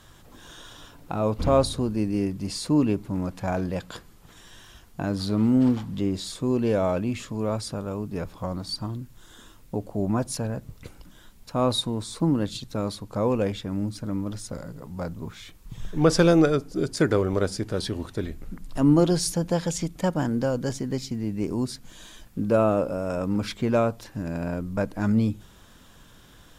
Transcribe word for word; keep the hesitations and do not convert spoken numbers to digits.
او تاسو د د سولې په متعلق زموږ د سولې عالی شورا سره او د افغانستان حکومت سره تاسو څومره چې تاسو کولای شئ موږ سره مرسته باید وشي. مثلا څه ډول مرستې تاسو غوښتلې؟ مرسته دغسې طبعا دا داسې ده چې د اوس دا مشکلات بد امني